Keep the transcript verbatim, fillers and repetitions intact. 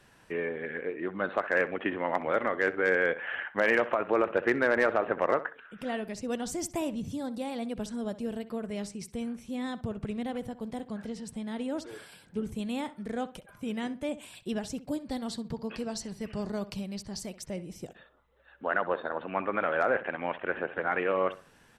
Y un mensaje muchísimo más moderno, que es de veniros para el pueblo este fin de veniros al Cepo Rock. Claro que sí. Bueno, sexta edición ya, el año pasado batió récord de asistencia, por primera vez a contar con tres escenarios, Dulcinea, Rock Cinante y Basí. Cuéntanos un poco qué va a ser Cepo Rock en esta sexta edición. Bueno, pues tenemos un montón de novedades. Tenemos tres escenarios